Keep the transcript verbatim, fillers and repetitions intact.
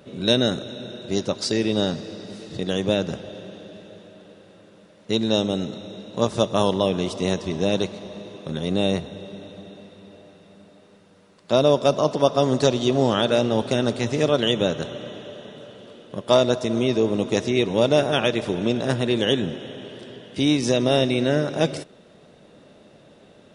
لنا في تقصيرنا في العبادة إلا من وفقه الله للاجتهاد في ذلك والعناية. قال: وقد أطبق مترجموه على أنه كان كثير العبادة. وقال تلميذ ابن كثير: ولا أعرف من أهل العلم في زماننا أكثر